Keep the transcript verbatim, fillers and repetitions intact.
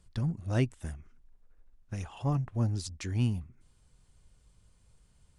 don't like them. They haunt one's dreams.